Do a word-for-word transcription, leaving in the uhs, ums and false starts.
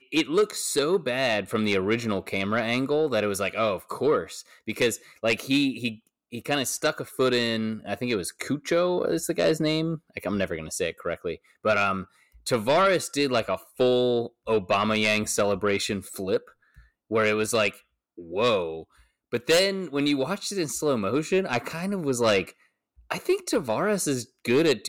it looks so bad from the original camera angle that it was like, oh, of course, because like he he he kind of stuck a foot in. I think it was Cucho is the guy's name. Like I'm never gonna say it correctly, but um, Tavares did like a full Aubameyang celebration flip where it was like, whoa. But then when you watched it in slow motion, I kind of was like, I think Tavares is good at